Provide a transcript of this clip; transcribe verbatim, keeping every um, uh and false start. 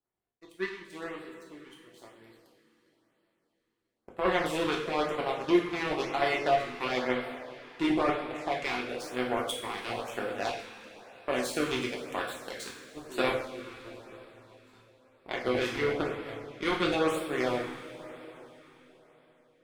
It's speaking through its speakers for some reason. The program's a little bit bugged, but on the boot panel, the I eight thousand five have debugged the heck out of this, and it works fine, I'll assure that. But I still need to get the parts to fix it. So, I go ahead, you open, you open those three up.